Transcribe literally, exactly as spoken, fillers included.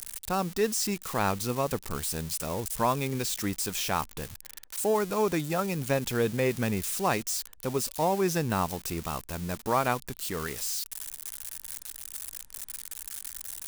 Tom did see crowds of other persons, though, thronging the streets of Shopton, for though the young inventor had made many flights, there was always a novelty about them that brought out the curious.